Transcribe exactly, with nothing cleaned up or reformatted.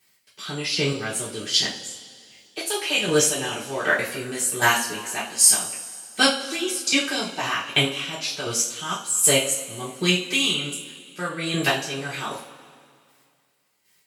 Punishing resolutions. It's okay to listen out of order if you missed last week's episode, but please do go back and catch those top six monthly themes for reinventing your health.